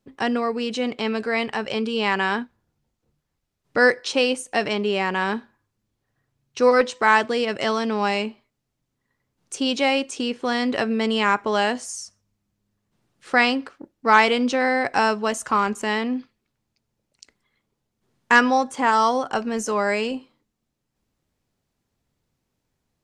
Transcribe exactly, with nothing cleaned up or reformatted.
a Norwegian immigrant of Indiana. Bert Chase of Indiana. George Bradley of Illinois. T J Tiefland of Minneapolis. Frank Reidinger of Wisconsin. Emil Tell of Missouri.